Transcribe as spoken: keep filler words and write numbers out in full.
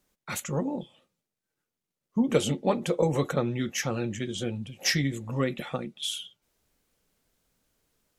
After all, who doesn't want to overcome new challenges and achieve great heights?